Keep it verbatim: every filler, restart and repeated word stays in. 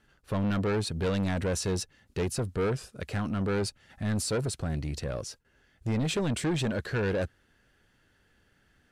phone numbers, billing addresses, dates of birth, account numbers, and service plan details. The initial intrusion occurred at